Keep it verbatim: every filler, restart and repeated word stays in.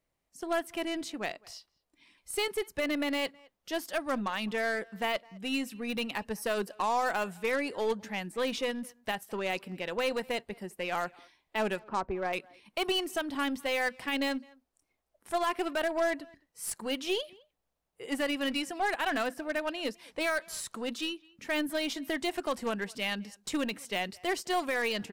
So let's get into it. Since it's been a minute, just a reminder that these reading episodes are of very old translations. That's the way I can get away with it because they are out of copyright. It means sometimes they are kind of, for lack of a better word, squidgy? Is that even a decent word? I don't know. It's the word I want to use. They are squidgy translations. They're difficult to understand to an extent. They're still very entertaining.